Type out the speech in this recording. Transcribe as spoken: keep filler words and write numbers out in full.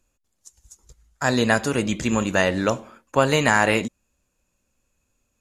Allenatore di primo livello, può allenare